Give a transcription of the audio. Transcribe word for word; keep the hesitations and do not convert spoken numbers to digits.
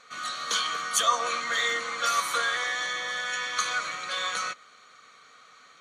Don't mean nothing.